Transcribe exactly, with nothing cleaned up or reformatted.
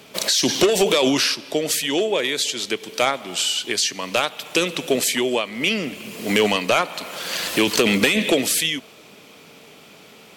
Se o povo gaúcho confiou a estes deputados este mandato, tanto confiou a mim o meu mandato, eu também confio